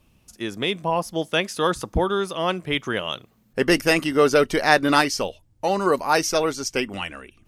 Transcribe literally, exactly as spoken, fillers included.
is made possible thanks to our supporters on Patreon. A big thank you goes out to Adnan Eisel, owner of iCellars Estate Winery.